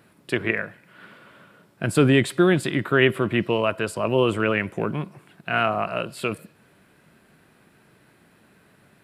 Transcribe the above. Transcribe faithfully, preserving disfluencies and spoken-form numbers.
to here. And so the experience that you create for people at this level is really important. Uh, so